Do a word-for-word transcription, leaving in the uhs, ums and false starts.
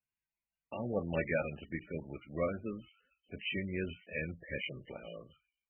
I want my garden to be filled with roses, petunias, and passion flowers.